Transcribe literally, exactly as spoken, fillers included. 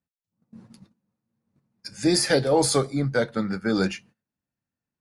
This had also impact on the village.